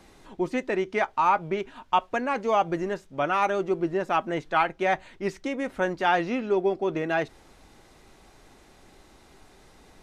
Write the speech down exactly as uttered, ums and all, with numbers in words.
उसी तरीके आप भी अपना जो आप बिजनेस बना रहे हो, जो बिजनेस आपने स्टार्ट किया है, इसकी भी फ्रेंचाइजी लोगों को देना है।